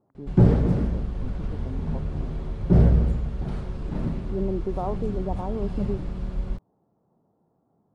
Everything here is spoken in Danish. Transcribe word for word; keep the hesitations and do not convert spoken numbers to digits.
Jamen, det var jo det, jeg var jo ikke med det.